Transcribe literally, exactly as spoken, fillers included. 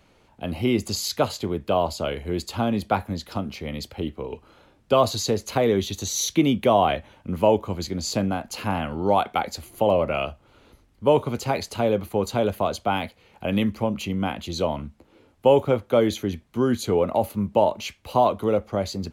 and he is disgusted with Darsow, who has turned his back on his country and his people. Darsow says Taylor is just a skinny guy and Volkov is going to send that tan right back to Florida. Volkov attacks Taylor before Taylor fights back and an impromptu match is on. Volkov goes for his brutal and often botched part gorilla press into